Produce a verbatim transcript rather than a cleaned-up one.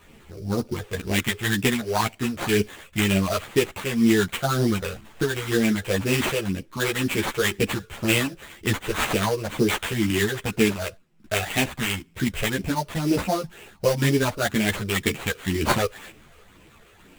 work with it. Like if you're getting locked into, you know, a fifteen-year term with a thirty-year amortization and a great interest rate, but your plan is to sell in the first two years, but there's a, a hefty prepayment penalty on this one, well, maybe that's not going to actually be a good fit for you. So